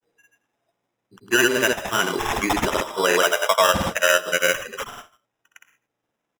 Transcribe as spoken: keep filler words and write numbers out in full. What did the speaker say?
During that time, it was used to play like car.